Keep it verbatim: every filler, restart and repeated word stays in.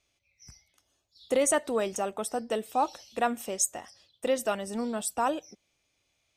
Tres atuells al costat del foc, gran festa; tres dones en un hostal, gran festa.